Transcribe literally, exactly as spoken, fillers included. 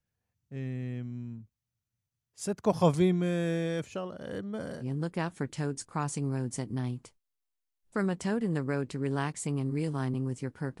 סט כוכבים אפשר... You look out for toads crossing roads at night. From a toad in the road to relaxing and realigning with your purpose.